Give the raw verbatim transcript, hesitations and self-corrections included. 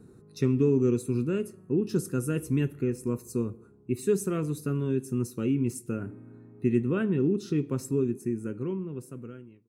Чем долго рассуждать, лучше сказать меткое словцо, и все сразу становится на свои места. Перед вами лучшие пословицы из огромного собрания.